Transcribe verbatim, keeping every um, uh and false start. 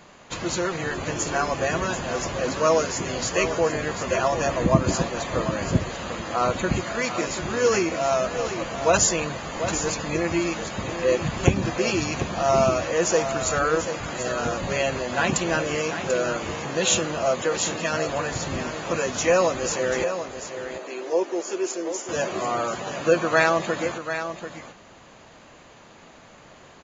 Preserve here in Pinson, Alabama, as, as well as the state coordinator for the Alabama Water Sickness Program. Uh, Turkey Creek is really uh, a blessing to this community. It came to be uh, as a preserve uh, when in nineteen ninety-eight the Commission of Jefferson County wanted to put a jail in this area. The local citizens that are lived around Turkey, around Turkey